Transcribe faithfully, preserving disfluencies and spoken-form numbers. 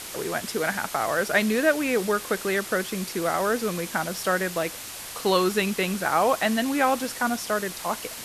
We went two and a half hours. I knew that we were quickly approaching two hours when we kind of started like closing things out, and then we all just kind of started talking.